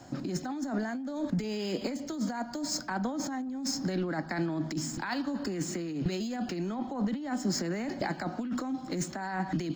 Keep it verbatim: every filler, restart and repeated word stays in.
Y estamos hablando de estos datos a dos años del huracán Otis, algo que se veía que no podría suceder. Acapulco está de